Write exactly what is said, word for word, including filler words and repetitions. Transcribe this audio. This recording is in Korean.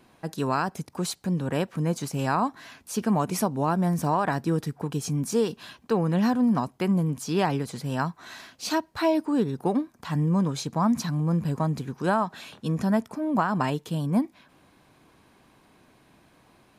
이야기와 듣고 싶은 노래 보내주세요. 지금 어디서 뭐 하면서 라디오 듣고 계신지 또 오늘 하루는 어땠는지 알려주세요. 샵 팔구일공 단문 오십 원 장문 백 원 들고요. 인터넷 콩과 마이케이는